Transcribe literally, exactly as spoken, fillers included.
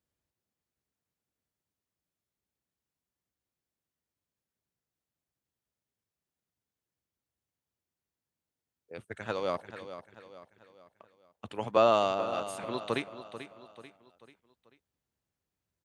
هي فكرة حلوة أوي على فكرة. هتروح بقى تستحملوا الطريق